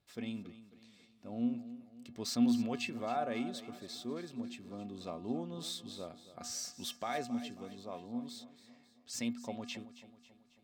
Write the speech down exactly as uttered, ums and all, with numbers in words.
sofrendo. Então, que possamos motivar aí os professores, motivando os alunos, os, as, os pais motivando os alunos, sempre com a motivação